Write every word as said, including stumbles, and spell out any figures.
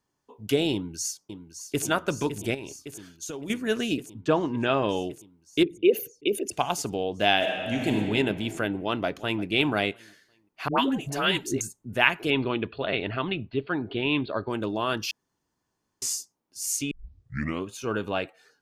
games. It's not the book game. So we really don't know if if if it's possible that you can win a VFriend one by playing the game right. How many times is that game going to play, and how many different games are going to launch? See, you know, sort of like